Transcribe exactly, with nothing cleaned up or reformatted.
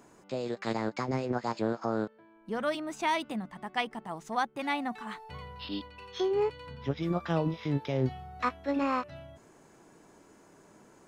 ているから撃たないのが情報。鎧武者相手の戦い方教わってないのか。し、死ぬ。女児の顔に真剣。アップなー。